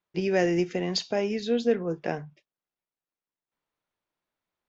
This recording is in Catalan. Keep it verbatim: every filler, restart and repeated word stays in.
Deriva de diferents països del voltant.